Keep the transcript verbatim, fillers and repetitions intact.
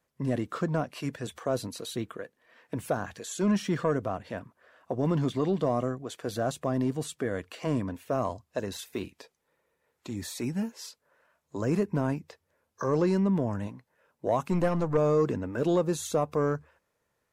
and yet he could not keep his presence a secret. In fact, as soon as she heard about him, a woman whose little daughter was possessed by an evil spirit came and fell at his feet. Do you see this? Late at night, early in the morning, walking down the road in the middle of his supper,